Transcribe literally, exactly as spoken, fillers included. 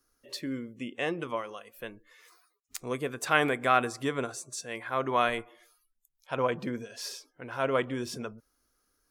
to the end of our life and looking at the time that God has given us and saying, how do I, how do I do this? And how do I do this in the